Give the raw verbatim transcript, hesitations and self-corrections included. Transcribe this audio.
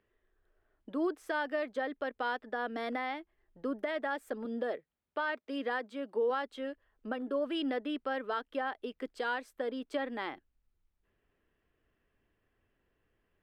दूधसागर जलप्रपात दा मैह्‌ना ऐ दुद्धै दा समुंदर, भारती राज्य गोवा च मंडोवी नदी पर वाक्या इक चार स्तरी झरना ऐ।